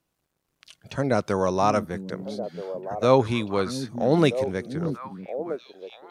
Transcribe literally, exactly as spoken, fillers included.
It turned out there were a lot of victims. Though he was only convicted of